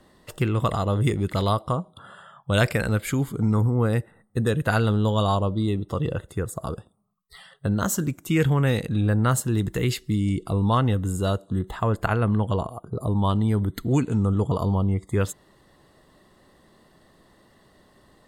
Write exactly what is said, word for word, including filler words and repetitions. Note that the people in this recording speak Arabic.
يحكي اللغة العربية بطلاقة، ولكن أنا بشوف إنه هو قدر يتعلم اللغة العربية بطريقة كتير صعبة. الناس اللي كتير هنا، للناس اللي بتعيش بألمانيا بالذات، اللي بتحاول تتعلم اللغة الألمانية وبتقول إنه اللغة الألمانية كتير